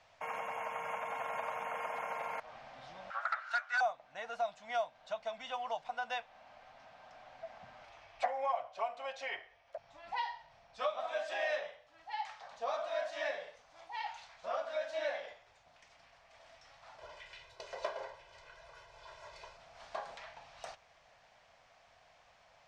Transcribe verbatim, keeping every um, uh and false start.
내대상 중형 적 경비정으로 판단됨. 중원 전투 배치. 둘셋 전투 배치. 둘셋 전투 배치. 둘셋 전투 배치.